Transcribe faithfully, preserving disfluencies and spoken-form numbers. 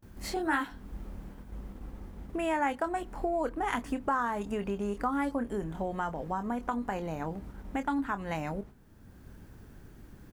ใช่ไหมมีอะไรก็ไม่พูดไม่อธิบายอยู่ดีๆก็ให้คนอื่นโทรมาบอกว่าไม่ต้องไปแล้วไม่ต้องทำแล้ว